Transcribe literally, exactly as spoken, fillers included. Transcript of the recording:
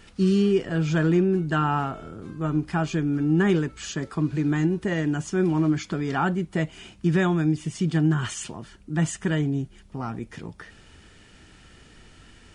i želim da vam kažem najlepše komplimente na svem onome što vi radite i veoma mi se sviđa naslov Beskrajni plavi krug.